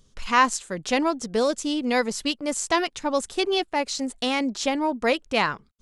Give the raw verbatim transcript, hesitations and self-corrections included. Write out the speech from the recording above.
Past for general debility, nervous weakness, stomach troubles, kidney infections, and general breakdown.